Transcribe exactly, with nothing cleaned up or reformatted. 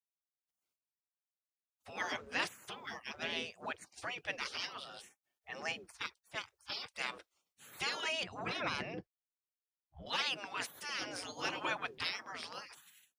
For this summer, they would creep into houses and lead captive silly women laden with sins led away with divers lists.